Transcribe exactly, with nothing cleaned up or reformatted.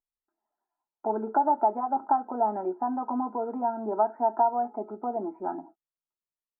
Publicó detallados cálculos analizando cómo podrían llevarse a cabo este tipo de misiones.